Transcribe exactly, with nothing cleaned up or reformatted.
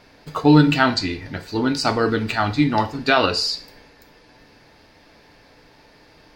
Cullen County, an affluent suburban county north of Dallas.